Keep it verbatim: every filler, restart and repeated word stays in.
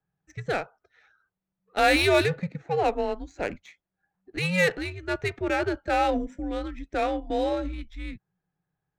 pesquisar. Aí olha o que que falava lá no site. E, e na temporada tal, o fulano de tal morre de